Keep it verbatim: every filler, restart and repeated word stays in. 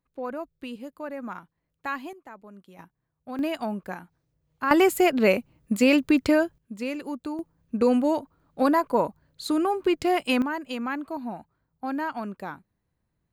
ᱯᱚᱨᱚᱵᱽ ᱯᱤᱦᱟᱹ ᱠᱚᱨᱮ ᱢᱟ ᱛᱟᱦᱮᱱ ᱛᱟᱵᱚᱱ ᱜᱮᱭᱟ ᱚᱱᱮ ᱚᱝᱠᱟ᱾ ᱟᱞᱮ ᱥᱮᱫ ᱨᱮ ᱡᱮᱞ ᱯᱤᱴᱷᱟᱹ, ᱡᱮᱞ ᱩᱛᱩ, ᱰᱳᱸᱵᱳᱜ ᱚᱱᱟ ᱠᱚ ᱥᱩᱱᱩᱢ ᱯᱤᱴᱷᱟᱹ ᱮᱢᱟᱱ ᱮᱢᱟᱱ ᱠᱚᱦᱚᱸ ᱚᱱᱟ ᱚᱱᱠᱟ᱾